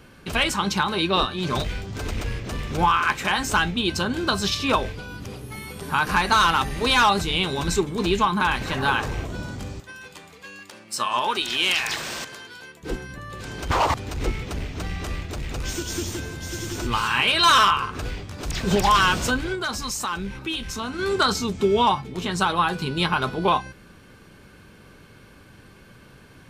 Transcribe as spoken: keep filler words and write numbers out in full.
非常强的一个英雄。哇，全闪避真的是秀！他开大了不要紧，我们是无敌状态。现在走你！来啦！哇，真的是闪避真的是多，无限赛罗还是挺厉害的，不过。